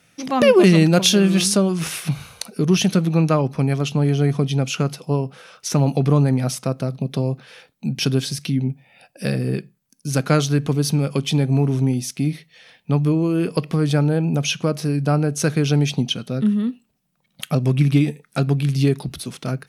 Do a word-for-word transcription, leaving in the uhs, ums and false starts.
Były, znaczy wiesz co, w, różnie to wyglądało, ponieważ no, jeżeli chodzi na przykład o samą obronę miasta, tak, no to przede wszystkim e, za każdy, powiedzmy, odcinek murów miejskich no, były odpowiedzialne na przykład dane cechy rzemieślnicze, tak? Mhm. Albo, gildie, albo gildie kupców, tak?